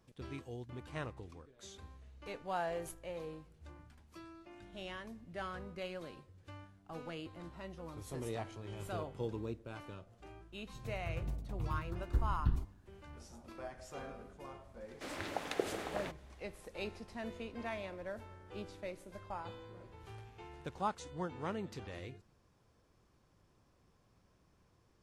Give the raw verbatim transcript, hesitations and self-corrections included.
of the old mechanical works. It was a hand-done daily, a weight and pendulum system. So somebody system. actually had so to pull the weight back up. Each day to wind the clock. This is the back side of the clock face. It's eight to ten feet in diameter, each face of the clock. The clocks weren't running today.